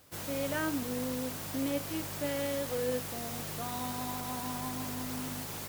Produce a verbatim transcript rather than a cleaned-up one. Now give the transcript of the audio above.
c'est l'amour, mais tu fais reconnaissance.